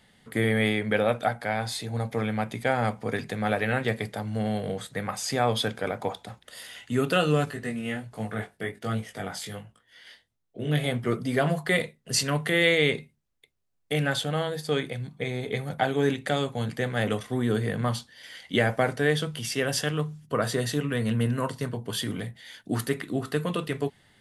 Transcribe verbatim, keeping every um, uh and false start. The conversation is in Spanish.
Que en verdad acá sí es una problemática por el tema de la arena, ya que estamos demasiado cerca de la costa. Y otra duda que tenía con respecto a instalación. Un ejemplo, digamos que, sino que en la zona donde estoy es, eh, es algo delicado con el tema de los ruidos y demás. Y aparte de eso, quisiera hacerlo, por así decirlo, en el menor tiempo posible. ¿Usted, usted cuánto tiempo?